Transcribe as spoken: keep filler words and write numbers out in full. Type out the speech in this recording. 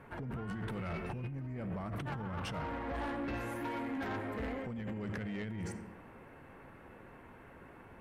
kompozitora Kornelija Batu-Kovača. Po njegovoj karijeri